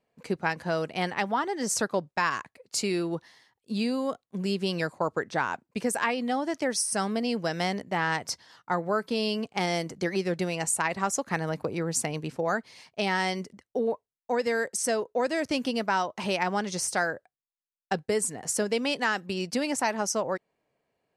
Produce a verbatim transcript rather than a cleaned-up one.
coupon code. And I wanted to circle back to you leaving your corporate job, because I know that there's so many women that are working and they're either doing a side hustle, kind of like what you were saying before, and or or they're so or they're thinking about, hey, I want to just start a business. So they may not be doing a side hustle, or